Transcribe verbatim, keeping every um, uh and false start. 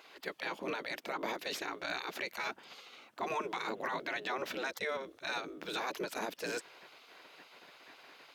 ኢትዮጵያ ሆና በኤርትራ በሐፈሻ በአፍሪካ ከምኡውን በአህጉራዊ ደረጃውን ፍላጥ እዩ ብዙሓት መጽሓፍቲ